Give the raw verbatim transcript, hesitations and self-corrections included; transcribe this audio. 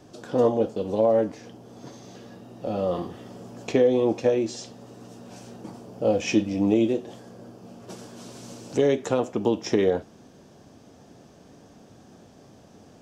come with a large um, carrying case uh, should you need it. Very comfortable chair.